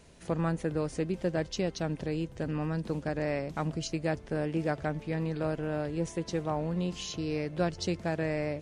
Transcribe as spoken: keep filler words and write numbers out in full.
Performanță deosebită, dar ceea ce am trăit în momentul în care am câștigat Liga Campionilor este ceva unic și doar cei care